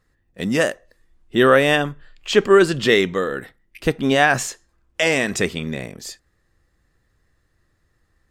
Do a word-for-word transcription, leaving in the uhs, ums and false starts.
And yet, here I am, chipper as a jaybird, kicking ass and taking names.